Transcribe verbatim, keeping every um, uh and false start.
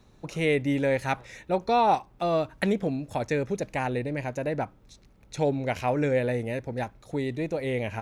โอเคดีเลยครับแล้วก็เอ่ออันนี้ผมขอเจอผู้จัดการเลยได้ไหมครับจะได้แบบชมกับเขาเลยอะไรอย่างเงี้ยผมอยากคุยด้วยตัวเองอะครับ